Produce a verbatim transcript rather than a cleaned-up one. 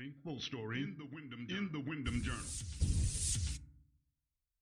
Full story in the Wyndham in the Wyndham Journal.